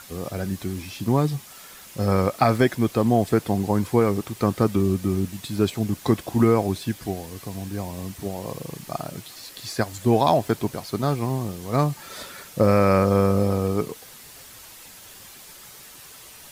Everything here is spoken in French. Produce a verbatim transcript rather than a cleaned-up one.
euh, à la mythologie chinoise, euh, avec notamment en fait encore une fois euh, tout un tas de, de d'utilisation de codes couleurs aussi pour euh, comment dire pour euh, bah, qui, qui servent d'aura en fait au personnage, hein, euh, voilà. Euh,